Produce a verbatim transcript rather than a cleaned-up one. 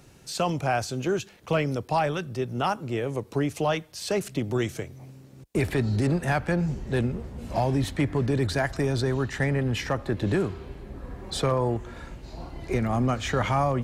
Some passengers claim the pilot did not give a pre-flight safety briefing. If it didn't happen, then all these people did exactly as they were trained and instructed to do. So, you know, I'm not sure how